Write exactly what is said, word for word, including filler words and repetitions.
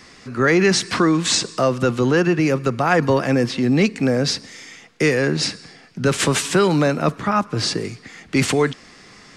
greatest proofs of the validity of the Bible and its uniqueness is the fulfillment of prophecy. Before